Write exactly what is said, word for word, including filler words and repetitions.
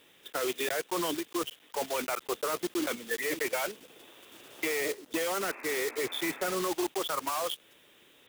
estabilidad económicos como el narcotráfico y la minería ilegal, que llevan a que existan unos grupos armados